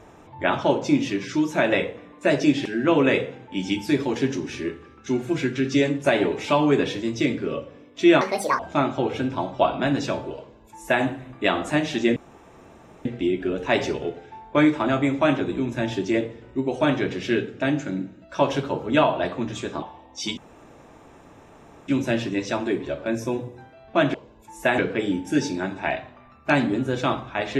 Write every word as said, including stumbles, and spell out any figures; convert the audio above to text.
然后进食蔬菜类，再进食肉类，以及最后吃主食。主副食之间再有稍微的时间间隔，这样可起到饭后升糖缓慢的效果。三、两餐时间别隔太久。关于糖尿病患者的用餐时间，如果患者只是单纯靠吃口服药来控制血糖，其用餐时间相对比较宽松。患者三者可以自行安排，但原则上还是